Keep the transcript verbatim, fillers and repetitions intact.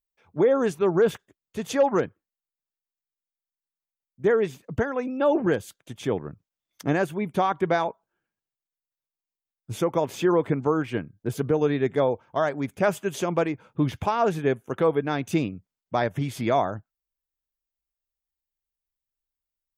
Where is the risk to children? There is apparently no risk to children. And as we've talked about, the so-called seroconversion, this ability to go, all right, we've tested somebody who's positive for COVID nineteen by a P C R.